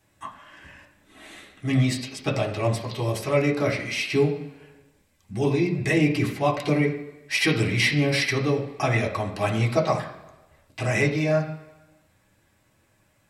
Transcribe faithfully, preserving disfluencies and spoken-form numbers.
Міністр з питань транспорту Австралії каже, що були деякі фактори щодо рішення щодо авіакомпанії «Катар». Трагедія